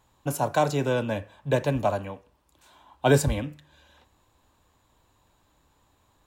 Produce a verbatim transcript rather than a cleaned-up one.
സർക്കാർ ചെയ്തതെന്ന് ഡറ്റൻ പറഞ്ഞു. അതേസമയം